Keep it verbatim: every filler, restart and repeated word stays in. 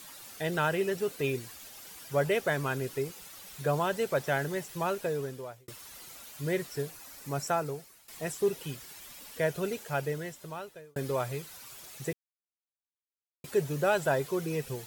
ऐं नारेल जो तेल वॾे पैमाने ते गंवा जे पचाइण में इस्तेमाल कयो वेंदो आहे। मिर्च, मसालो ऐं सुर्खी कैथोलिक खाधे में इस्तेमाल कयो वेंदो आहे, जेको हिकु जुदा ज़ाइको ॾिए थो।